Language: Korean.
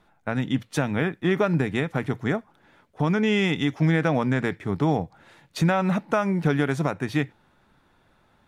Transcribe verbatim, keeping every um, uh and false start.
라는 입장을 일관되게 밝혔고요. 권은희 이 국민의당 원내대표도 지난 합당 결렬에서 봤듯이